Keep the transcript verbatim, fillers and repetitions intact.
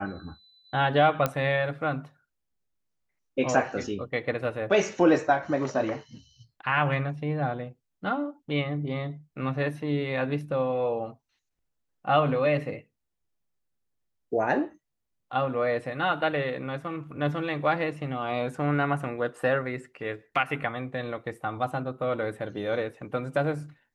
normal. Ah, ya va a ser front. ¿O Exacto, qué, o sí. qué quieres hacer? Pues full stack me gustaría. Ah, bueno, sí, dale. No, bien, bien. No sé si has visto A W S. ¿Cuál? A W S. No, dale, no es un, no es un lenguaje, sino es un Amazon Web Service que es básicamente en lo que están basando todos los servidores. Entonces, te haces